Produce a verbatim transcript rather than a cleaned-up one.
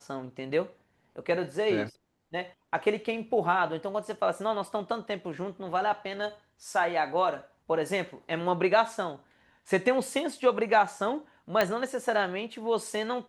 entendeu? Eu quero dizer isso, Certo. né? Aquele que é empurrado. Então, quando você fala assim, não, nós estamos tanto tempo juntos, não vale a pena sair agora, por exemplo, é uma obrigação. Você tem um senso de obrigação, mas não necessariamente você não